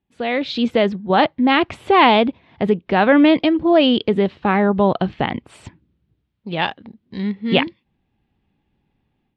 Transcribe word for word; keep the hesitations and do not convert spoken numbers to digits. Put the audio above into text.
She says what Max said as a government employee is a fireable offense. Yeah. Mm-hmm. Yeah.